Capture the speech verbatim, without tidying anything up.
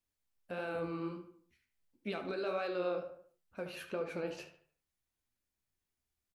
Ähm, ja, mittlerweile habe ich, glaube ich, schon echt